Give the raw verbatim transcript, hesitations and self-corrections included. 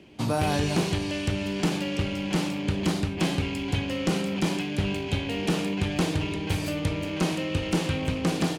Bahala.